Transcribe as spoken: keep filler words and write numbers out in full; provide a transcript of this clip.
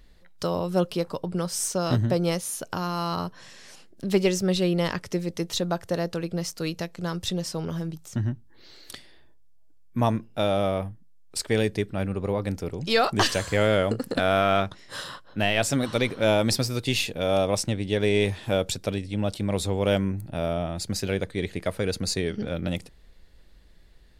to velký jako obnos mm-hmm. peněz a věděli jsme, že jiné aktivity třeba, které tolik nestojí, tak nám přinesou mnohem víc. Mm-hmm. Mám uh, skvělý tip na jednu dobrou agenturu. Jo? Když tak, jo, jo, jo. Uh, ne, já jsem tady, uh, my jsme se totiž uh, vlastně viděli uh, před tady tímhletím rozhovorem, uh, jsme si dali takový rychlý kafe, kde jsme si uh, na některé